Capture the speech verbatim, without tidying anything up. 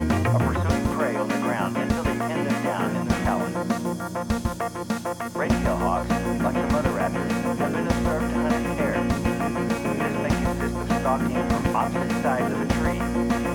A pursuing prey on the ground until they pin them down in their talons. Red-tailed hawks, like some other raptors, have been observed to hunt in pairs. This may consist of stalking from opposite sides of a tree.